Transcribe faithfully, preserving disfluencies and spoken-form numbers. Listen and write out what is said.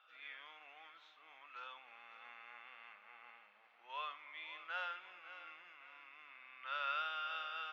رسلا ومن الناس